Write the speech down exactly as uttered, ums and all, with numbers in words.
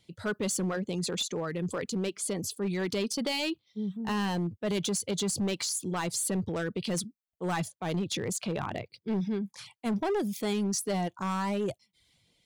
purpose and where things are stored and for it to make sense for your day to day. Um, but it just, it just makes life simpler because life by nature is chaotic. Mm-hmm. And one of the things that I